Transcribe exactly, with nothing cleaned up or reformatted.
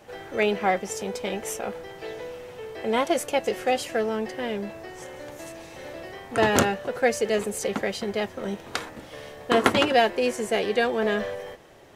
rain harvesting tank, so, and that has kept it fresh for a long time. But uh, of course it doesn't stay fresh indefinitely. Now the thing about these is that you don't want to